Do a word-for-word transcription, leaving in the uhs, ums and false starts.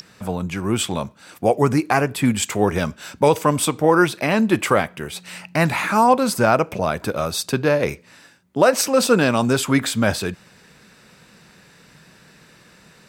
in Jerusalem? What were the attitudes toward him, both from supporters and detractors? And how does that apply to us today? Let's listen in on this week's message.